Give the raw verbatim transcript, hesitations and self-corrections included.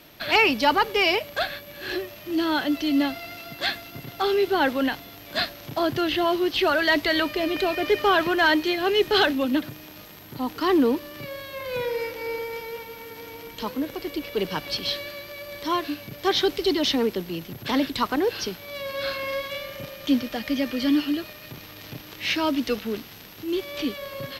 এই জবাব দে। না আন্টি না, আমি পারবো না। অত সহজ সরল একটা লোককে আমি ঠকাতে পারবো না আন্টি, আমি পারবো না। ঠকানো? ঠকানোর কথা তুই কি করে ভাবছিস? ধর ধর সত্যি যদি ওর সঙ্গে আমি তোর বিয়ে দিই, তাহলে কি ঠকানো হচ্ছে? কিন্তু তাকে যা বোঝানো হলো সবই তো ভুল, মিথ্যে।